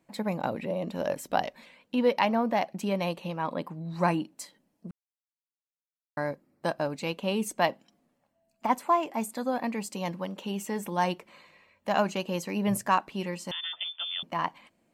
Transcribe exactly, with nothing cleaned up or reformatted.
to bring O J into this, but even I know that D N A came out like right for the O J case, but that's why I still don't understand when cases like the O J case or even Scott Peterson, that